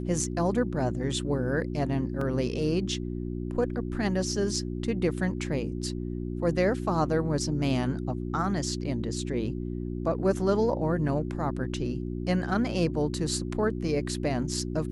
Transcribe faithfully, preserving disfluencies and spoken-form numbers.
His elder brothers were, at an early age, put apprentices to different trades, for their father was a man of honest industry, but with little or no property, and unable to support the expense of